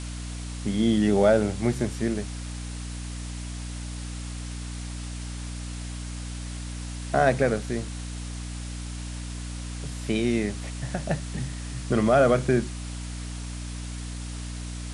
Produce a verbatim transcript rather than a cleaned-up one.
Sí, igual, muy sensible. Ah, claro, sí. Sí, normal, aparte,